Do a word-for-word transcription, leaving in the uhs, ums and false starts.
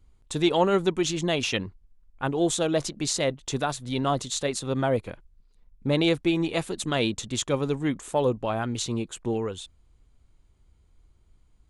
To the honour of the British nation, and also let it be said to that of the United States of America, many have been the efforts made to discover the route followed by our missing explorers.